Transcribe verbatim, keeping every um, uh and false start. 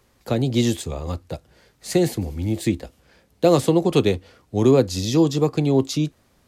かに技術は上がった。センスも身についた。だがそのことで俺は自情自爆に陥っ